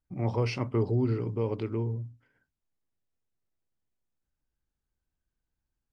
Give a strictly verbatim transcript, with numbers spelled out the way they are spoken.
en roche un peu rouge au bord de l'eau.